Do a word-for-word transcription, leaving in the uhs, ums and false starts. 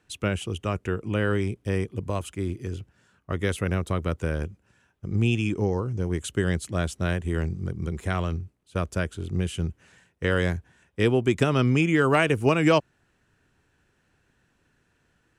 specialist. Doctor Larry A. Lebofsky is our guest right now. We're talking about that meteor that we experienced last night here in McAllen, South Texas, Mission area. It will become a meteorite if one of y'all